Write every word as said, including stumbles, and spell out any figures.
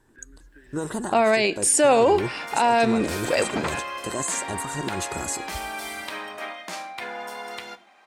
Alright, so, um... Das ist einfach eine Landstraße.